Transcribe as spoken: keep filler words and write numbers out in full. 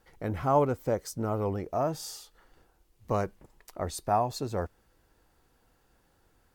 and how it affects not only us, but our spouses, our